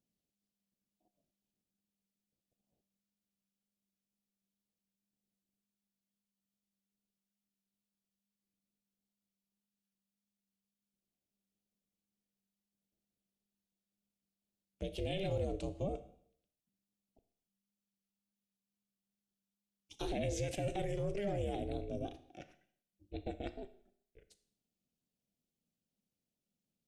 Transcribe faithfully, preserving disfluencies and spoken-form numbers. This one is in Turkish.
Peki neyle vuruyorsun topu? Eziyet eder gibi vuruyorsun yani onda da.